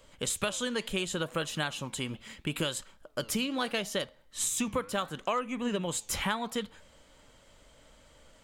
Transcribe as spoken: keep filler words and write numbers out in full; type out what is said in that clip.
especially in the case of the French national team, because a team, like I said, super talented, arguably the most talented